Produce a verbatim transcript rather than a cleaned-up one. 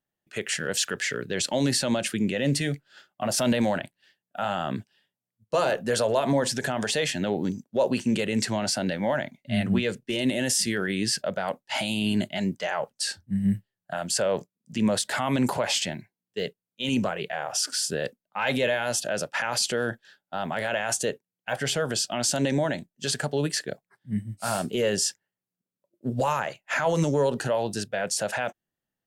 picture of Scripture. There's only so much we can get into on a Sunday morning. Um, but there's a lot more to the conversation than what we, what we can get into on a Sunday morning. And mm-hmm. we have been in a series about pain and doubt. Mm-hmm. Um, so the most common question that anybody asks, that I get asked as a pastor, um, I got asked it after service on a Sunday morning just a couple of weeks ago, mm-hmm. um, is why? How in the world could all of this bad stuff happen?